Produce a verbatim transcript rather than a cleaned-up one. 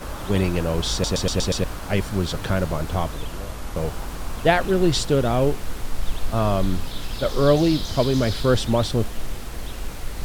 winning in oh six, I was kind of on top of it. So that really stood out. Um, the early, probably my first muscle